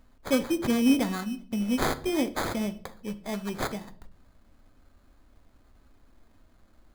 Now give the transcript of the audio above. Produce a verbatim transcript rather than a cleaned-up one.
So he journeyed on, and his spirit sank with every step.